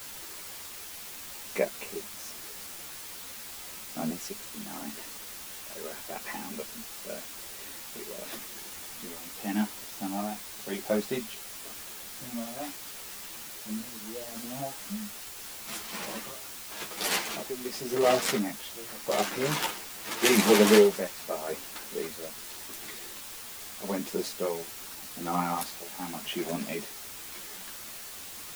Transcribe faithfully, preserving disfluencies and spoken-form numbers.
Gut Kids, nineteen sixty-nine. They were about a pound of them, so we were your own tenner, something like that. Free postage, something like that. And yeah, I think this is the last thing actually I've got up here. These were the real Best Buy. These were. I went to the stall and I asked her how much she wanted.